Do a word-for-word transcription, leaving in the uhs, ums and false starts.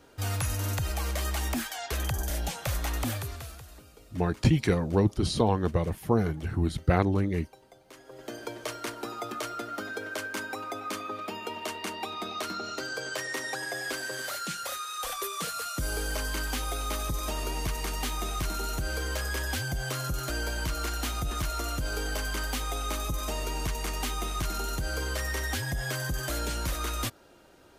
Martika wrote the song about a friend who was battling a